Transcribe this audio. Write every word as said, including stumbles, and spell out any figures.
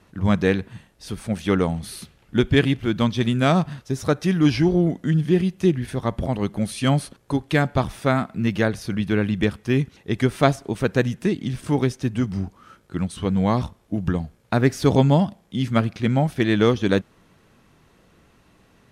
loin d'elle, se font violence. Le périple d'Angelina cessera-t-il le jour où une vérité lui fera prendre conscience qu'aucun parfum n'égale celui de la liberté et que face aux fatalités, il faut rester debout, que l'on soit noir ou blanc. Avec ce roman, Yves-Marie Clément fait l'éloge de la